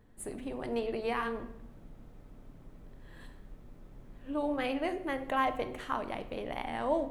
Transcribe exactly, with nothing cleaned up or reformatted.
ซื้อพิมพ์วันนี้หรือยังรู้ไหมเรื่องนั้นกลายเป็นข่าวใหญ่ไปแล้ว